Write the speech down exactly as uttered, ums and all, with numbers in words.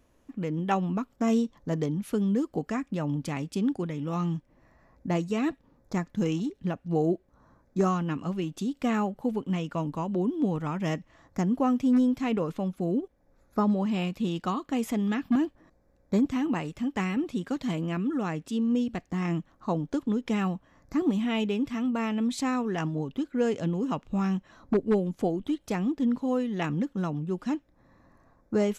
Định Đông Bắc Tây là đỉnh phân nước của các dòng chảy chính của Đài Loan. Đại Giáp, Trạc Thủy, Lập Vụ. Do nằm ở vị trí cao, khu vực này còn có bốn mùa rõ rệt, cảnh quan thiên nhiên thay đổi phong phú. Vào mùa hè thì có cây xanh mát mắt. Đến tháng bảy, tháng tám thì có thể ngắm loài chim mi bạch tàng, hồng tước núi cao. Tháng mười hai đến tháng ba năm sau là mùa tuyết rơi ở núi Hợp Hoang, một nguồn phủ tuyết trắng tinh khôi làm nức lòng du khách. Về